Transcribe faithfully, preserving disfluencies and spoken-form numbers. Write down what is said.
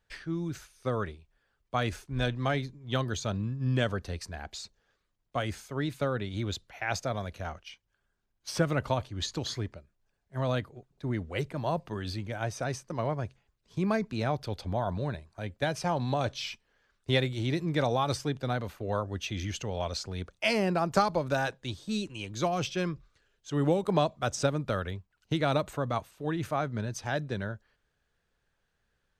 two thirty. By th- my younger son never takes naps. By three thirty, he was passed out on the couch. Seven o'clock, he was still sleeping. And we're like, do we wake him up, or is he? I, I said to my wife, like, he might be out till tomorrow morning. Like, that's how much he had. To, he didn't get a lot of sleep the night before, which he's used to a lot of sleep. And on top of that, the heat and the exhaustion. So we woke him up at seven thirty. He got up for about forty-five minutes, had dinner.